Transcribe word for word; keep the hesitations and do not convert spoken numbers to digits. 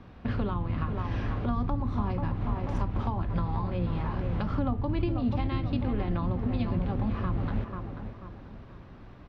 คือเราไงคะเราก็ต้องมาคอยแบบซัพพอร์ตน้องอะไรอย่างเงี้ยแล้วคือเราก็ไม่ได้มีแค่หน้าที่ดูแลน้องเราก็มีอย่างอื่นที่เราต้องทำ